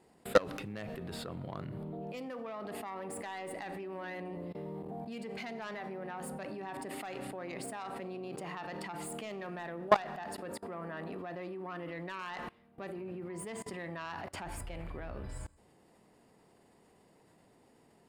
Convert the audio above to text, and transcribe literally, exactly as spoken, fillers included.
felt connected to someone. In the world of Falling Skies, everyone, you depend on everyone else, but you have to fight for yourself, and you need to have a tough skin no matter what. That's what's grown on you, whether you want it or not, whether you resist it or not, a tough skin grows.